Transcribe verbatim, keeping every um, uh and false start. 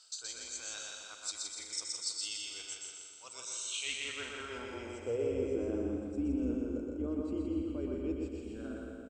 things, uh, perhaps you could think of something to deal with what was Shakespeare doing these days, and seen uh, you on T V quite a bit. Yeah.